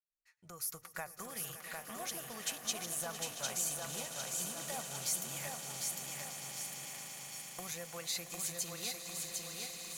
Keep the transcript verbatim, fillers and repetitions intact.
доступ к которой можно получить через заботу о себе и удовольствие. Уже больше десяти лет